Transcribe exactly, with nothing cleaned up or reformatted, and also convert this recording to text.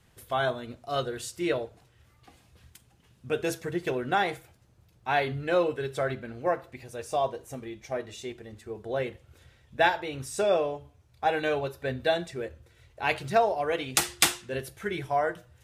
filing other steel. But this particular knife, I know that it's already been worked because I saw that somebody tried to shape it into a blade. That being so, I don't know what's been done to it. I can tell already that it's pretty hard.